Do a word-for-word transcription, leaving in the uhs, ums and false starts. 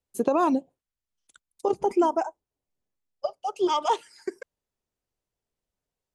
تبعنا. قُلت أطلع بقى، قُلت أطلع بقى.